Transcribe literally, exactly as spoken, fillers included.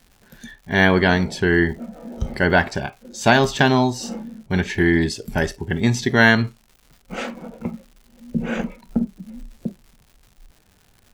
And we're going to go back to sales channels. We're going to choose Facebook and Instagram.